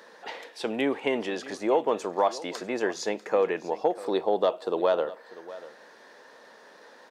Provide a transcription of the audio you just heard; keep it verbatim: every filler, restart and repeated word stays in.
some new hinges, because the old ones are rusty, so these are zinc coated and will hopefully hold up to the weather.